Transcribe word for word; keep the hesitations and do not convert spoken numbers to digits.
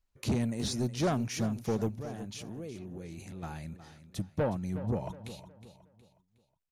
Ken is the junction for the branch railway line to Bonnie Rock.